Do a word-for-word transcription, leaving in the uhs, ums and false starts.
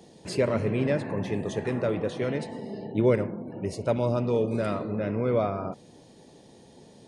Sierras de Minas, con ciento setenta habitaciones, y bueno, les estamos dando una, una nueva